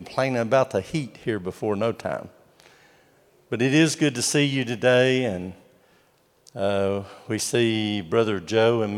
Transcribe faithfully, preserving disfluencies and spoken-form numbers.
complaining about the heat here before no time. But it is good to see you today, and uh, we see Brother Joe and